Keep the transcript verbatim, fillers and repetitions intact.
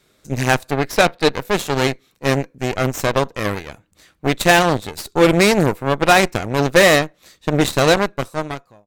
and have to accept it officially in the unsettled area. We challenge this. Urminu from a Braita, milveh shemishalemet b'chol makom.